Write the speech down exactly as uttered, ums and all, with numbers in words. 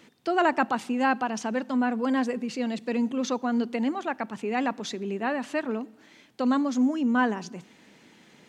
toda la capacidad para saber tomar buenas decisiones, pero incluso cuando tenemos la capacidad y la posibilidad de hacerlo, tomamos muy malas decisiones.